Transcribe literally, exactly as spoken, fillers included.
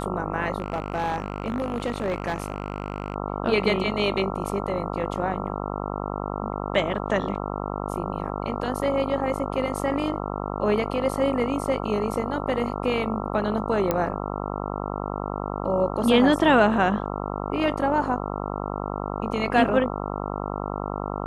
su mamá y su papá. Es muy muchacho de casa. Y okay. Él ya tiene veintisiete, veintiocho años. Pértale. Sí, mija. Entonces ellos a veces quieren salir, o ella quiere salir, le dice, y él dice, no, pero es que cuando nos puede llevar. O cosas ¿Y él no así. trabaja? Sí, él trabaja. Y tiene carro. ¿Y por...